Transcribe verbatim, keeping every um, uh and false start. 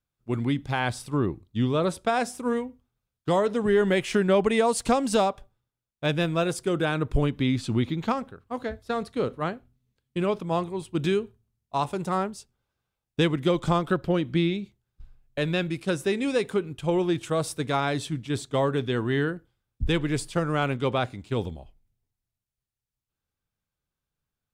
when we pass through. You let us pass through, guard the rear, make sure nobody else comes up, and then let us go down to point B so we can conquer. Okay, sounds good, right? You know what the Mongols would do oftentimes? They would go conquer point B, and then because they knew they couldn't totally trust the guys who just guarded their rear, they would just turn around and go back and kill them all.